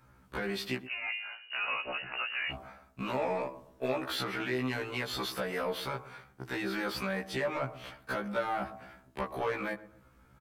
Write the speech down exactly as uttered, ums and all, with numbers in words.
провести, но он, к сожалению, не состоялся. Это известная тема, когда покойный